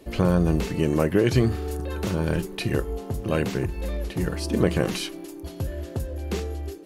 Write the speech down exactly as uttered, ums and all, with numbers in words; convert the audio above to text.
Plan and begin migrating uh, to your library, to your Steam account.